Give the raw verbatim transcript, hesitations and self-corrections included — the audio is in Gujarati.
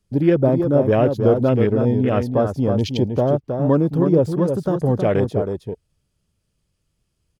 કેન્દ્રીય બેંકના વ્યાજ દરના નિર્ણયની આસપાસની અનિશ્ચિતતા મને થોડી અસ્વસ્થતા પહોંચાડે છે.